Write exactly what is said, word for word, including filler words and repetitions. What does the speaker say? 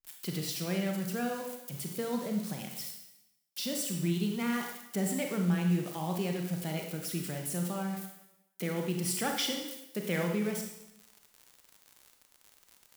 to destroy and overthrow, and to build and plant. Just reading that, doesn't it remind you of all the other prophetic books we've read so far? There will be destruction, but there will be rest.